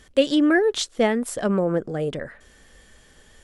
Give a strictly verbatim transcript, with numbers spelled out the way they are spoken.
They emerged thence a moment later.